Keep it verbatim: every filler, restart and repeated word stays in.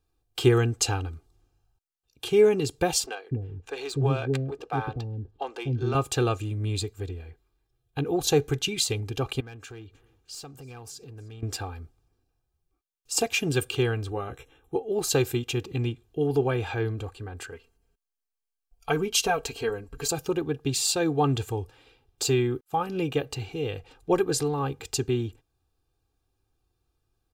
Kieran Tannum. Kieran is best known for his work with the band on the Love to Love You music video, and also producing the documentary Something Else in the Meantime. Sections of Kieran's work were also featured in the All the Way Home documentary. I reached out to Kieran because I thought it would be so wonderful to finally get to hear what it was like to be